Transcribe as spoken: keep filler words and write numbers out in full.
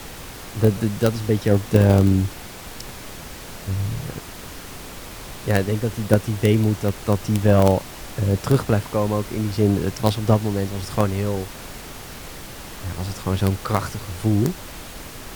dat, dat, dat is een beetje ook de... Um, ja, ik denk dat die, dat die weemoed, dat, dat die wel uh, terug blijft komen. Ook in die zin, het was op dat moment was het gewoon heel... Ja, was het gewoon zo'n krachtig gevoel.